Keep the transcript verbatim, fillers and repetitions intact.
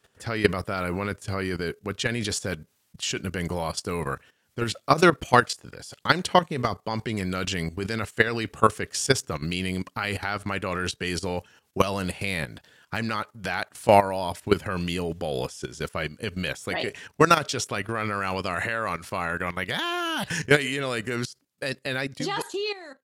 tell you about that, I want to tell you that what Jenny just said shouldn't have been glossed over. There's other parts to this. I'm talking about bumping and nudging within a fairly perfect system, meaning I have my daughter's basal well in hand. I'm not that far off with her meal boluses if I if miss. Like right. We're not just like running around with our hair on fire going like, ah, you know, like it was, and, and I do. Just here.